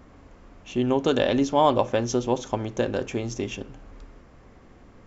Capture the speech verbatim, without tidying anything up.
she noted that at least one of the offences was committed at the train station